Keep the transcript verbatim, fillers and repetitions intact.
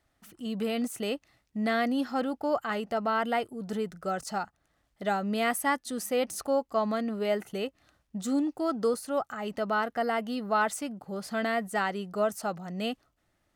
इभेन्ट्सले नानीहरूको आइतबारलाई उद्धृत गर्छ र म्यासाचुसेट्सको कमनवेल्थले जुनको दोस्रो आइतबारका लागि वार्षिक घोषणा जारी गर्छ भन्ने